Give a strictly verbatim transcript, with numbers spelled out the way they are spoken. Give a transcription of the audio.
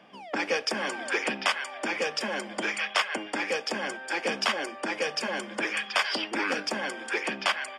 I got time today. I got time today. I got time. I got time. I got time today. I got time today.